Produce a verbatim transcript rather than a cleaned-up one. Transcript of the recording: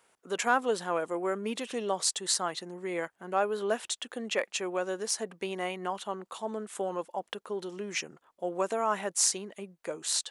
The travellers, however, were immediately lost to sight in the rear, and I was left to conjecture whether this had been a not uncommon form of optical delusion, or whether I had seen a ghost.